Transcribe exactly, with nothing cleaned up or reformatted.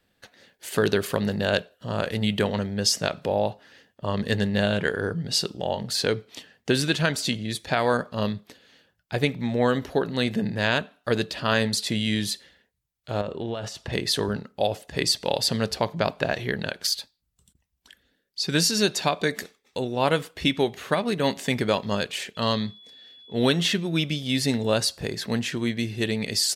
further from the net, uh, and you don't want to miss that ball um, in the net or miss it long. So those are the times to use power. Um, I think more importantly than that are the times to use uh, less pace or an off-pace ball. So I'm going to talk about that here next. So this is a topic a lot of people probably don't think about much. Um, when should we be using less pace? When should we be hitting a